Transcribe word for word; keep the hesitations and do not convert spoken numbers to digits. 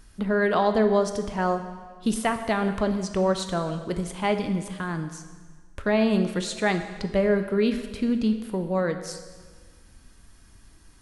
and heard all there was to tell, he sat down upon his doorstone with his head in his hands, praying for strength to bear a grief too deep for words.